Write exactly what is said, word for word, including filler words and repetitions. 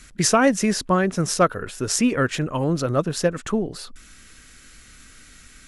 Besides these spines and suckers, the sea urchin owns another set of tools.